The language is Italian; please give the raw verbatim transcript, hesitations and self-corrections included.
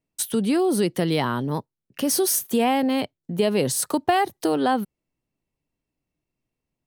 studioso italiano che sostiene di aver scoperto la